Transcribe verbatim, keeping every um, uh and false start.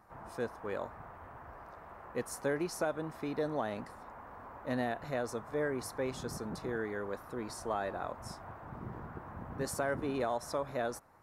fifth wheel. It's thirty-seven feet in length, and it has a very spacious interior with three slide outs. This R V also has